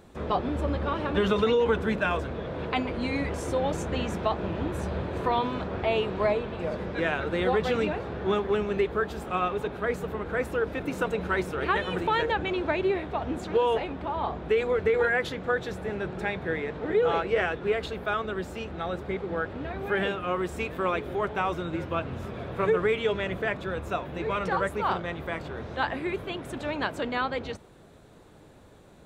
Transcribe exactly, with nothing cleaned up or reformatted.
buttons on the car? How There's a little over three thousand. And you sourced these buttons from a radio? Yeah, they what originally, when, when, when they purchased, uh, it was a Chrysler, from a Chrysler, fifty something Chrysler. I How can't do you find that many radio buttons from well, the same car? They were they were actually purchased in the time period. Really? Uh, yeah, we actually found the receipt and all this paperwork no for him, a receipt for like four thousand of these buttons. From who, the radio manufacturer itself. They bought them directly that? from the manufacturer. That, who thinks of doing that? So now they just